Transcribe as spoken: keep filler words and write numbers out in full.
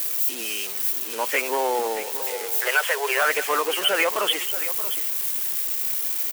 y no tengo plena seguridad de que fue lo que sucedió, pero sí sucedió, pero sí.